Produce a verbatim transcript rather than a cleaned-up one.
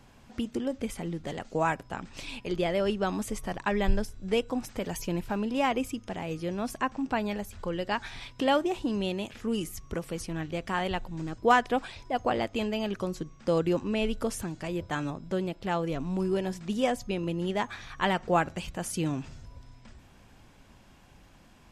Capítulo de Salud a la Cuarta. El día de hoy vamos a estar hablando de constelaciones familiares y para ello nos acompaña la psicóloga Claudia Jiménez Ruiz, profesional de acá de la Comuna cuatro, la cual atiende en el consultorio médico San Cayetano. Doña Claudia, muy buenos días, bienvenida a la Cuarta Estación.